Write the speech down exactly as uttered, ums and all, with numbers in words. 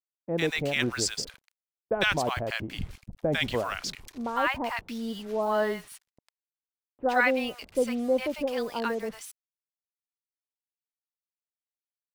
and, and they, they can't, can't resist it. it. That's, That's my, my pet, pet peeve. peeve. Thank, Thank you for asking. asking. My pet peeve was driving significantly under the